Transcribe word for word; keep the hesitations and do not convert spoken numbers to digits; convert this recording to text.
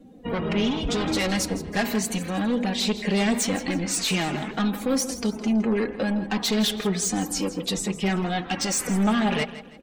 Copiii Georgianescu ca festival, dar și creația enesciană. Am fost tot timpul în aceeași pulsație cu ce se cheamă acest mare